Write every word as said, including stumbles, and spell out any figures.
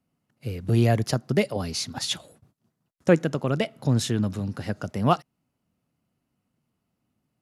えー、ブイアール チャットでお会いしましょう。といったところで今週の文化百貨店は